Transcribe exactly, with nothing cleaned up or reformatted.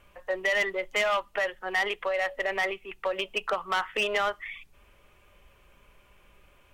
atender el deseo personal y poder hacer análisis políticos más finos